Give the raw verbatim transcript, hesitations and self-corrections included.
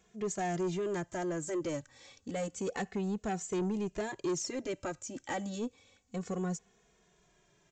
de sa région natale Zender. Il a été accueilli par ses militants et ceux des partis alliés. Information